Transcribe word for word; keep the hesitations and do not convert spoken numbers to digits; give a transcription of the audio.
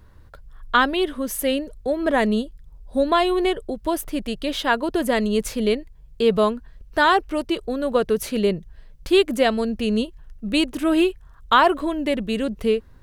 আমির হুসেইন উমরানি হুমায়ুনের উপস্থিতিকে স্বাগত জানিয়েছিলেন এবং তাঁর প্রতি অনুগত ছিলেন, ঠিক যেমন তিনি বিদ্রোহী আরঘুনদের বিরুদ্ধে